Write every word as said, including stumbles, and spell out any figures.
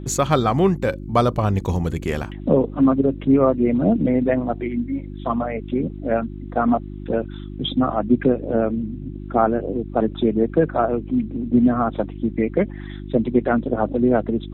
සහ ළමුන්ට බලපාන්නේ කොහොමද කියලා. ඔව් අමතර කියවාගේම මේ දැන් අපි ඉන්නේ සමයකේ ඉතාමත් උෂ්ණ අධික කාල පරිච්ඡේදයක දින හා සති කිහිපයක සෙන්ටිග්‍රේඩ් අංශ හතළිස් හතළිස්